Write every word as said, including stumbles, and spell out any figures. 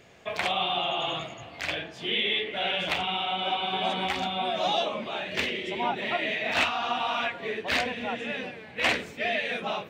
इसके